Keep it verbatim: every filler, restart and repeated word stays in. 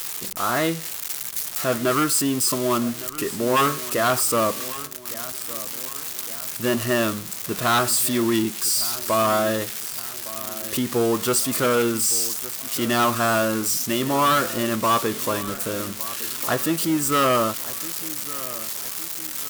I have never seen someone get more gassed up than him the past few weeks by people just because he now has Neymar and Mbappe playing with him. I think he's uh